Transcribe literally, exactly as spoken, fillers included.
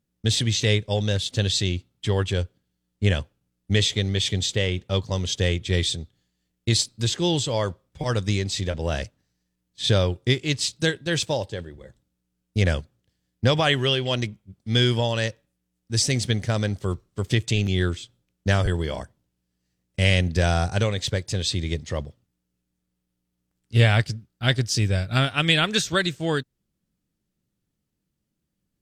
Mississippi State, Ole Miss, Tennessee, Georgia, you know, Michigan, Michigan State, Oklahoma State, Jason. It's, the schools are part of the N C double A. So it, it's there, there's fault everywhere. You know, nobody really wanted to move on it. This thing's been coming for, for fifteen years. Now here we are. And uh, I don't expect Tennessee to get in trouble. Yeah, I could I could see that. I, I mean, I'm just ready for it.